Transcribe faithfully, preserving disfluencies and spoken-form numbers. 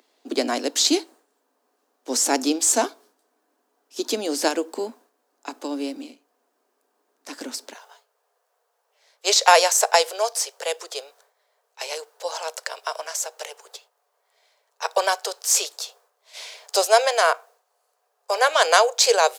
bude najlepšie, posadím sa, chytím ju za ruku a poviem jej, tak rozprávaj. Vieš, a ja sa aj v noci prebudím a ja ju pohľadkám a ona sa prebudí. A ona to cíti. To znamená, ona ma naučila